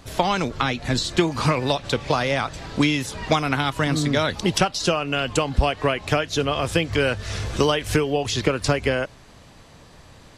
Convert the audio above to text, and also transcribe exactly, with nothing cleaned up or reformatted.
Final eight has still got a lot to play out with one and a half rounds mm. to go. You touched on uh, Don Pike, great coach, and I think the, the late Phil Walsh has got to take a